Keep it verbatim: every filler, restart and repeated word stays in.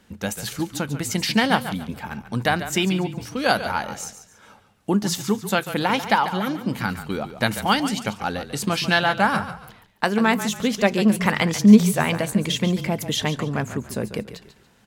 dass das Flugzeug ein bisschen schneller fliegen kann und dann zehn Minuten früher da ist und das Flugzeug vielleicht da auch landen kann früher, dann freuen sich doch alle, ist man schneller da. Also du meinst, es spricht dagegen, es kann eigentlich nicht sein, dass es eine Geschwindigkeitsbeschränkung beim Flugzeug gibt?